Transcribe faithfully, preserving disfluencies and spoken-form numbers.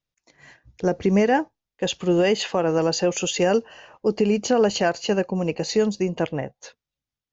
La primera, que es produeix fora de la seu social, utilitza la xarxa de comunicacions d'Internet.